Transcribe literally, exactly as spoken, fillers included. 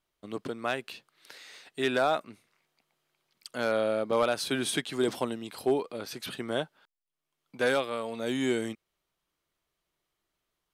en open mic. Et là, euh, bah voilà, ceux, ceux qui voulaient prendre le micro euh, s'exprimaient. D'ailleurs, euh, on a eu une